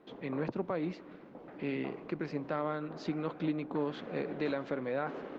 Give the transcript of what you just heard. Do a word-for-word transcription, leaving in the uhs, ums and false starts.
en nuestro país eh, que presentaban signos clínicos eh, de la enfermedad.